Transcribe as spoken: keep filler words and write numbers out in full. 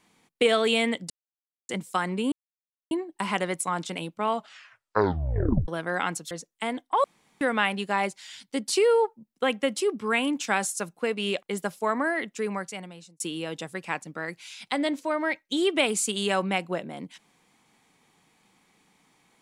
billion dollars in funding ahead of its launch in April. Deliver on subscribers. And also to remind you guys, the two like the two brain trusts of Quibi is the former DreamWorks Animation C E O Jeffrey Katzenberg and then former eBay C E O Meg Whitman.